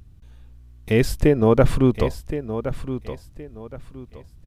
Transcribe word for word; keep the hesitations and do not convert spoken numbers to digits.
Este no da fruto. Este no da fruto. Este no da fruto.